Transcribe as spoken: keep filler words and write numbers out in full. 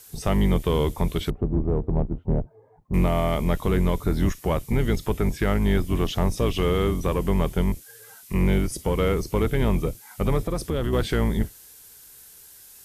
sami, no to konto się przedłuży automatycznie na, na kolejny okres już płatny, więc potencjalnie jest duża szansa, że zarobią na tym spore, spore pieniądze. Natomiast teraz pojawiła się